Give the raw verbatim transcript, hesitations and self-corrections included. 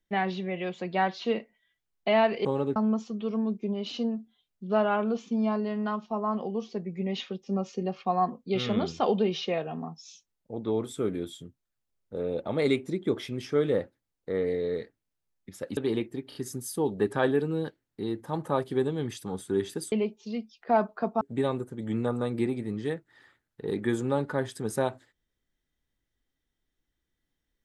enerji veriyorsa. Gerçi eğer Sonra da ıslanması durumu güneşin zararlı sinyallerinden falan olursa, bir güneş fırtınasıyla falan Hmm, yaşanırsa o da işe yaramaz. o doğru söylüyorsun. Ee, ama elektrik yok. Şimdi şöyle e, mesela bir elektrik kesintisi oldu. Detaylarını e, tam takip edememiştim o süreçte. Elektrik kap kapan Bir anda tabii gündemden geri gidince e, gözümden kaçtı. Mesela